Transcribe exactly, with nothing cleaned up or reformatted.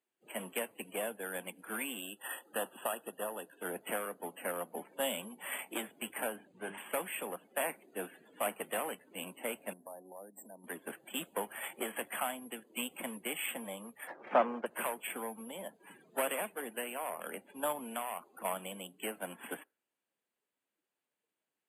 can get together and agree that psychedelics are a terrible, terrible thing is because the social effect of psychedelics being taken by large numbers of people is a kind of deconditioning from the cultural myths, whatever they are. It's no knock on any given society.